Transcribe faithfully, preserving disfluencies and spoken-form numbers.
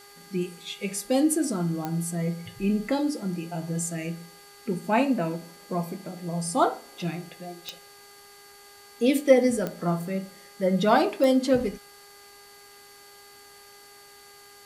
the expenses on one side, incomes on the other side to find out profit or loss on joint venture. If there is a profit, then joint venture with